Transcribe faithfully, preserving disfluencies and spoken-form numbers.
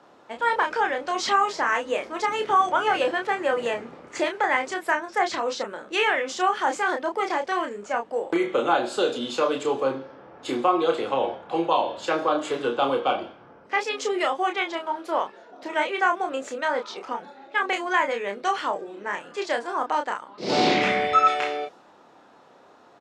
卖板客人都超傻眼，文章一 po， 网友也纷纷留言：钱本来就脏，在吵什么？也有人说，好像很多柜台都有领教过。由于本案涉及消费纠纷，警方了解后通报相关权责单位办理。开心出游或认真工作，突然遇到莫名其妙的指控，让被诬赖的人都好无奈。记者综合报道。